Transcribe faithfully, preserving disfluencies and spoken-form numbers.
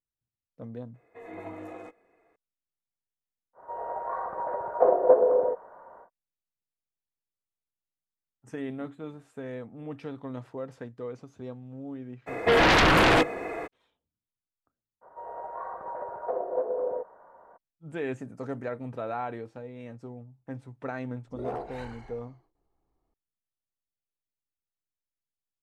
también. Sí, no usase mucho con la fuerza y todo eso sería muy difícil. Sí, si te toca pelear contra Darius ahí en su, en su prime, en su- cuando era joven y todo.